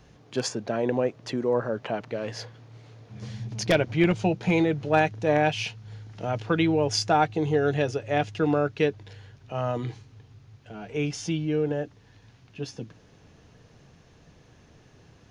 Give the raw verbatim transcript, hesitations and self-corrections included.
just the Dynamite two-door hardtop, guys. It's got a beautiful painted black dash, uh, pretty well stock in here. It has an aftermarket um, uh, A C unit, just a